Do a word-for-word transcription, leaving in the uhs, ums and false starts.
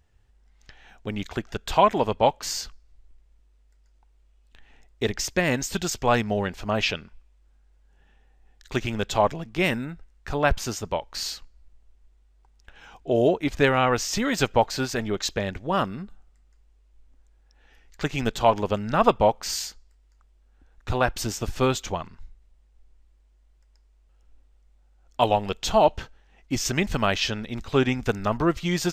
When you click the title of a box, it expands to display more information. Clicking the title again collapses the box. Or if there are a series of boxes and you expand one, clicking the title of another box collapses the first one. Along the top is some information including the number of users